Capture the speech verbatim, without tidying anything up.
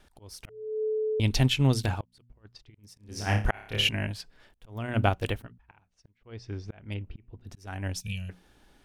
school started. The intention was to help support students and design practitioners to learn about the different paths and choices that made people the designers they are.